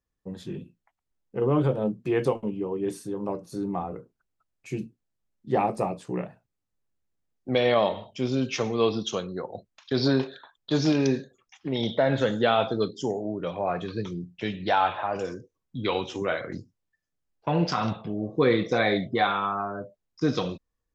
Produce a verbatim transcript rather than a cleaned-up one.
东西，有没有可能别种油也使用到芝麻的去压榨出来？没有，就是全部都是纯油，就是就是你单纯压这个作物的话，就是你就压它的油出来而已。通常不会再压这种